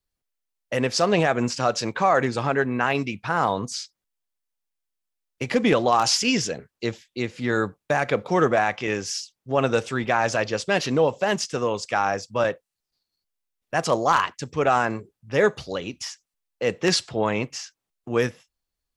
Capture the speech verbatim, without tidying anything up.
And if something happens to Hudson Card, who's one hundred ninety pounds, it could be a lost season if if your backup quarterback is one of the three guys I just mentioned. No offense to those guys, but that's a lot to put on their plate at this point with